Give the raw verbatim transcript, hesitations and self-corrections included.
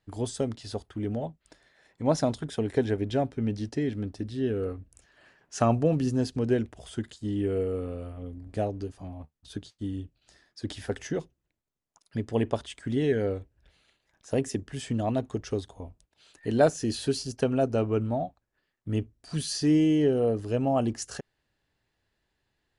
grosse somme qui sort tous les mois. Et moi, c'est un truc sur lequel j'avais déjà un peu médité et je m'étais dit, euh, c'est un bon business model pour ceux qui euh, gardent, enfin, ceux qui, ceux qui facturent. Mais pour les particuliers, euh, c'est vrai que c'est plus une arnaque qu'autre chose, quoi. Et là, c'est ce système-là d'abonnement, mais poussé euh, vraiment à l'extrême.